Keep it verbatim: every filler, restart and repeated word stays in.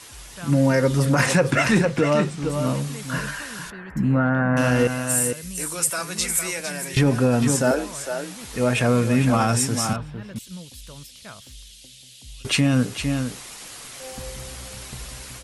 não era dos mais habilidosos, não. Mas eu gostava de ver a galera jogando, sabe? Eu achava bem massa, assim. Tinha, tinha